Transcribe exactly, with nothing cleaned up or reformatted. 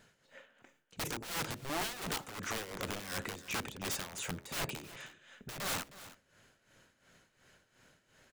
If the world had known about the withdrawal of America's Jupiter missiles from Turkey, maybe